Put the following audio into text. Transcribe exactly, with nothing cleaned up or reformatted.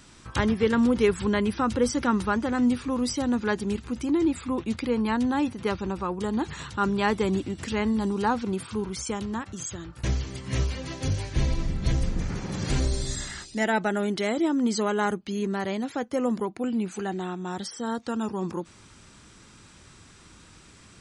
Any ivelamody evona ny fampiresaka mivantana amin'ny filoha Vladimir Poutine ny filoha Ukrainiana hitadiavana vahaolana amin'ny ady any Ukraine no lavy ny filoha Rosiana izany. Miarabanao indray ary amin'izao alarobia maraina fa telo amby roapolo ny volana marsa taona roa amby roapolo